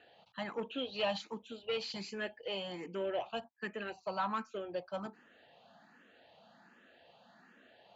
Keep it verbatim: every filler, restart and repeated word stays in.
Hani otuz yaş, otuz beş yaşına e, doğru hakikaten hastalanmak zorunda kalıp